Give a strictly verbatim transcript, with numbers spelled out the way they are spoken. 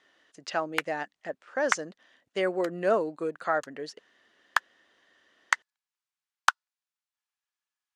to tell me that at present there were no good carpenters